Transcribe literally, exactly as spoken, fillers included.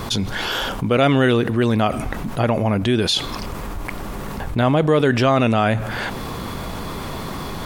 but I'm really, really not, I don't want to do this. Now, my brother John and I